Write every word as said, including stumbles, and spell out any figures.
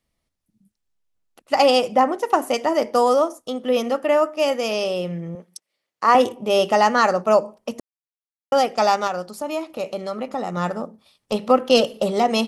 Eh, da muchas facetas de todos, incluyendo creo que de, mm, ay, de Calamardo, pero esto de Calamardo, ¿tú sabías que el nombre Calamardo es porque es la mezcla